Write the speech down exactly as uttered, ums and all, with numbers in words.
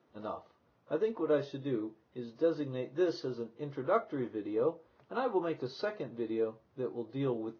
enough. I think what I should do is designate this as an introductory video, and I will make a second video that will deal with